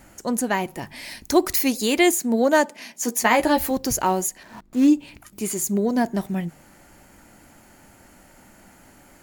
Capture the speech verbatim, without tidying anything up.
und so weiter. Druckt für jedes Monat so zwei, drei Fotos aus, die dieses Monat nochmal